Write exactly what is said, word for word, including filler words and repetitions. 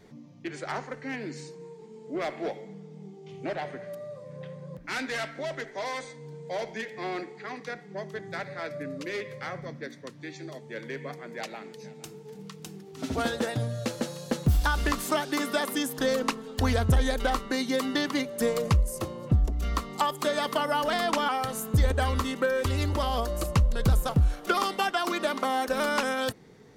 It is Africans who are poor, not Africa. And they are poor because of the uncounted profit that has been made out of the exploitation of their labor and their land. Well then, a big fraud is the system. We are tired of being the victims of their faraway wars. Tear down the Berlin walls. Make us uh, don't bother with them borders.